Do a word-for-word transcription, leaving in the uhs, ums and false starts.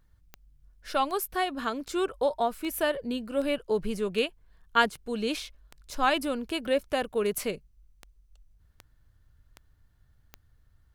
সংস্থায় ভাঙচুর ও অফিসার নিগ্রহের অভিযোগে আজ পুলিশ ছয় জনকে গ্রেফতার করেছে।